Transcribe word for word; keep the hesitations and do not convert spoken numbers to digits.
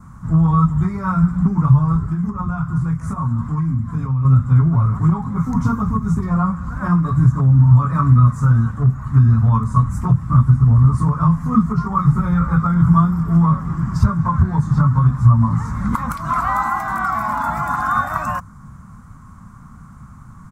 Och det borde ha, vi borde ha lärt oss läxan och inte göra detta i år. Och jag kommer fortsätta protestera ända tills de har ändrat sig och vi har satt stopp med festivalen. Så jag har full förståelse för ett engagemang och kämpa på, så kämpar vi tillsammans.